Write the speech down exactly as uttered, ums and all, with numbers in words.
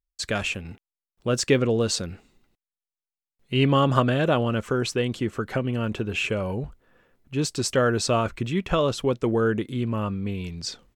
discussion. Let's give it a listen. Imam Hamed, I want to first thank you for coming on to the show. Just to start us off, could you tell us what the word imam means?